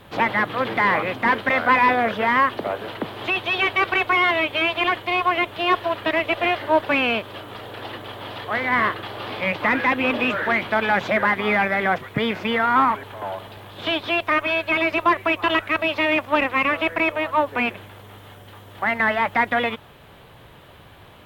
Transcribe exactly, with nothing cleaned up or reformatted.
Sacapuntas, ¿están preparados ya? Sí, sí, ya están preparados, ya, ya los tenemos aquí a punto, no se preocupe. Oiga, ¿están también dispuestos los evadidos del hospicio? Sí, sí, también ya les hemos puesto la camisa de fuerza, no se preocupen. Bueno, ya está todo el...